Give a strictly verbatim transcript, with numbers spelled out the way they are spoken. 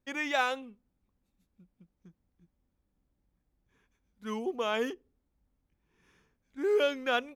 หรือยังรู้ไหมเรื่องนั้น